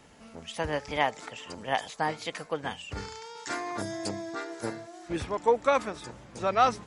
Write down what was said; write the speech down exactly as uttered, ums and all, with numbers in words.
Šta da ti radi, kažem, snaći će kako znaš. Mi smo kao u kafesu, za nas